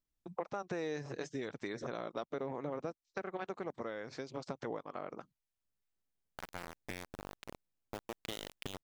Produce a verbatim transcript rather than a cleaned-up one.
Lo importante es, es divertirse, la verdad, pero la verdad te recomiendo que lo pruebes, es bastante bueno, la verdad.